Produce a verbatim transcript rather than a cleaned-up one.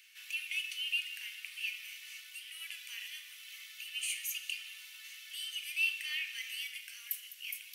നിന്നോട് പറഞ്ഞുകൊണ്ട് നീ വിശ്വസിക്കുന്നുവോ? നീ ഇതിനേക്കാൾ വലിയത് കാണും എന്ന്